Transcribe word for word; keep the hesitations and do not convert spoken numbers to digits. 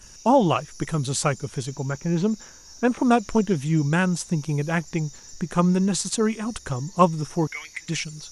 All life becomes a psychophysical mechanism, and from that point of view, man's thinking and acting become the necessary outcome of the foregoing conditions.